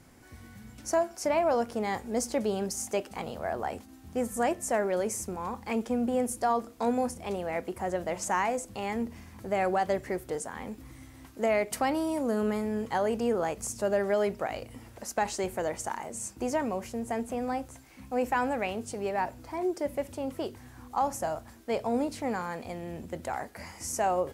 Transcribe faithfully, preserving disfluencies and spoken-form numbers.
So today we're looking at Mister Beam's Stick Anywhere light. These lights are really small and can be installed almost anywhere because of their size and their weatherproof design. They're twenty lumen L E D lights, so they're really bright, especially for their size. These are motion sensing lights, and we found the range to be about ten to fifteen feet. Also, they only turn on in the dark, so